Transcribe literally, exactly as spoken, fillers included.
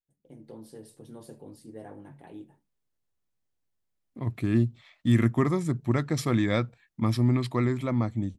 entonces pues no se considera una caída. Ok. ¿Y recuerdas de pura casualidad más o menos cuál es la magnitud